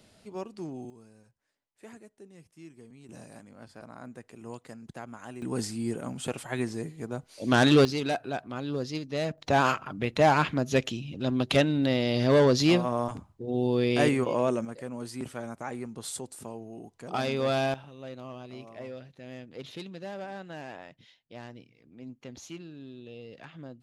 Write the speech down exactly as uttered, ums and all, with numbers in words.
في برضو آه، في حاجات تانية كتير جميلة، يعني مثلا عندك اللي هو كان بتاع معالي الوزير او مش عارف حاجة زي كده. معالي الوزير، لا لا، معالي الوزير ده بتاع بتاع احمد زكي لما كان آه، هو وزير. اه و ايوه، اه لما كان وزير فعلا اتعين بالصدفة والكلام ده. ايوه، الله ينور عليك، اه ايوه تمام. الفيلم ده بقى انا يعني من تمثيل آه، احمد